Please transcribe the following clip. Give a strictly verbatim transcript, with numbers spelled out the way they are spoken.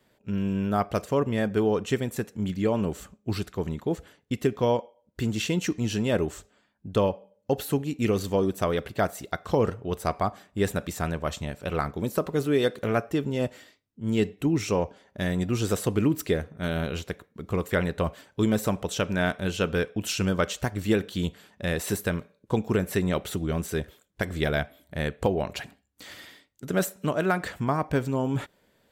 na platformie było dziewięćset milionów użytkowników i tylko pięćdziesięciu inżynierów do obsługi i rozwoju całej aplikacji, a core WhatsAppa jest napisany właśnie w Erlangu. Więc to pokazuje, jak relatywnie niedużo, nieduże zasoby ludzkie, że tak kolokwialnie to ujmę, są potrzebne, żeby utrzymywać tak wielki system konkurencyjnie obsługujący tak wiele połączeń. Natomiast no, Erlang ma pewną